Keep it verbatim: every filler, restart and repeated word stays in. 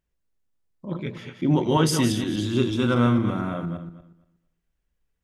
Ok. Et moi, moi aussi, j'ai j'ai- j'ai la même, euh,